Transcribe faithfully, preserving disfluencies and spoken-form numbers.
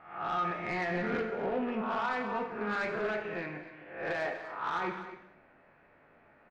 Um, and there's only five books in my collection that I